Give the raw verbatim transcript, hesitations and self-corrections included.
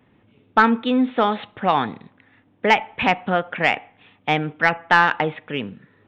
pumpkin sauce prawn, black pepper crab, and prata ice cream.